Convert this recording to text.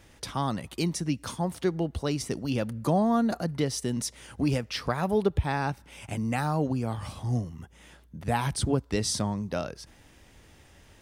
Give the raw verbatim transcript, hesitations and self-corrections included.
tonic, into the comfortable place that we have gone a distance, we have traveled a path, and now we are home. That's what this song does.